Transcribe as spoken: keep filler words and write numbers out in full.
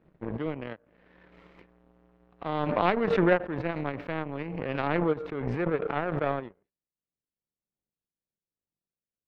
we're doing there. Um, I was to represent my family, and I was to exhibit our values.